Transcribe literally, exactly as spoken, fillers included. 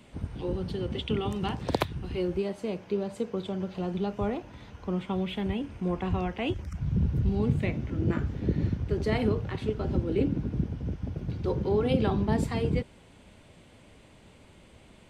ও হচ্ছে যথেষ্ট লম্বা, হেলদি আছে, অ্যাক্টিভ আছে, প্রচণ্ড খেলাধুলা করে, কোনো সমস্যা নাই। মোটা হওয়াটাই মূল ফ্যাক্টর না। তো যাই হোক, আসল কথা বলি, তো ওর এই লম্বা সাইজের